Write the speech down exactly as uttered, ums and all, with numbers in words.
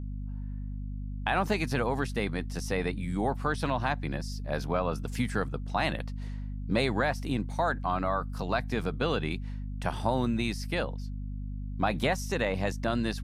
I don't think it's an overstatement to say that your personal happiness, as well as the future of the planet, may rest in part on our collective ability to hone these skills. My guest today has done this